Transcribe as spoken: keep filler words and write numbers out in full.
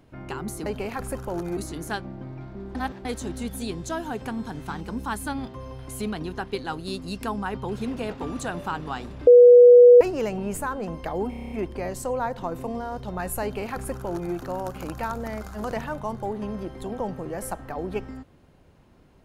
減少世紀黑色暴雨損失。但係隨住自然災害更頻繁咁發生，市民要特別留意已購買保險嘅保障範圍。喺二零二三年九月嘅蘇拉颱風啦，同埋世紀黑色暴雨個期間呢，我哋香港保險業總共賠咗十九億。